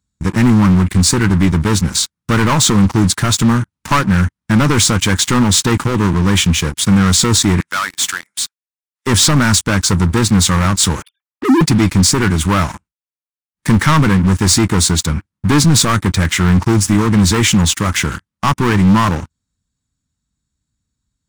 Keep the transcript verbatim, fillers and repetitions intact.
that anyone would consider to be the business, but it also includes customer, partner, and other such external stakeholder relationships and their associated value streams. If some aspects of the business are outsourced, they need to be considered as well. Concomitant with this ecosystem, business architecture includes the organizational structure, operating model,